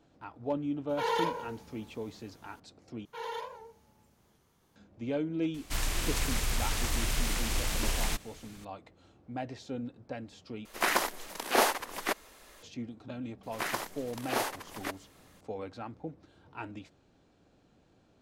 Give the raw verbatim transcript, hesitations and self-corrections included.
at one university and three choices at three. The only difference to that would be if you're interested in applying for something like medicine, dentistry. A student can only apply to four medical schools, for example, and the